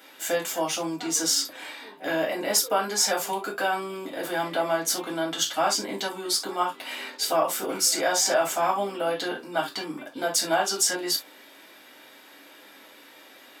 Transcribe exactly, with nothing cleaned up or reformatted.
Feldforschung dieses äh, N S-Bandes hervorgegangen. Wir haben damals sogenannte Straßeninterviews gemacht. Es war auch für uns die erste Erfahrung, Leute nach dem Nationalsozialismus